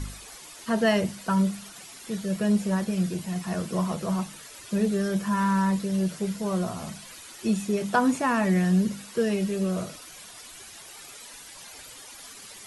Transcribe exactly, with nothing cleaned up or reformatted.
他在当就是跟其他电影比起来他有多好多好，我就觉得他就是突破了一些当下人对这个